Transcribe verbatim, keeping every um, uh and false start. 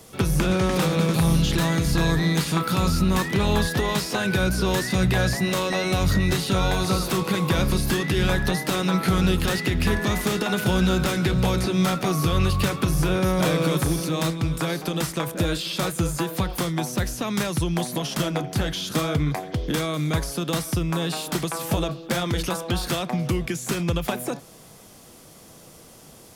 Punchlines sorgen nicht für krassen Applaus. Du hast dein Geld so vergessen, alle lachen dich aus. Hast du kein Geld, wirst du direkt aus deinem Königreich gekickt, weil für deine Freunde dein Gebäude mehr Persönlichkeit besitzt. Elke Route hat ein Date und es läuft echt scheiße. Sie fragt, wollen wir Sex haben, mehr, so muss noch schnell einen Text schreiben. Ja, merkst du das denn nicht? Du bist voller Bärm, ich lass mich raten, du gehst in deine Freizeit.